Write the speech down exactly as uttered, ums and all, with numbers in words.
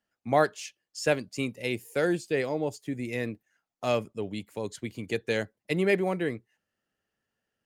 March seventeenth, a Thursday, almost to the end of the week, folks. We can get there. And you may be wondering,